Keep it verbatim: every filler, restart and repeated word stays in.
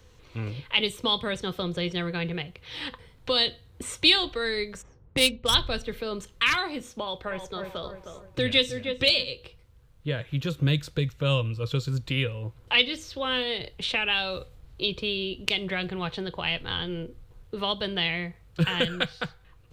Mm. And his small personal films that he's never going to make. But Spielberg's big blockbuster films are his small personal films. They're yeah. just they're just big. Yeah, he just makes big films. That's just his deal. I just want to shout out E T getting drunk and watching The Quiet Man. We've all been there. And